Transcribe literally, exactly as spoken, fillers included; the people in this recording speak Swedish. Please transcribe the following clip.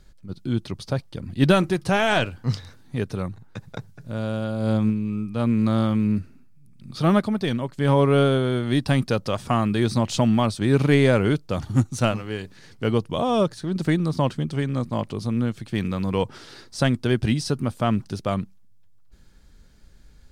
som ett utropstecken. Identitär heter den. uh, den um, så den har kommit in och vi har uh, vi tänkte att ah, fan det är ju snart sommar så vi rear ut den. Så här, vi, vi har gått på ah, ska vi inte få in den snart, ska vi inte få in den snart och sen nu fick vi in den och då sänkte vi priset med femtio spänn.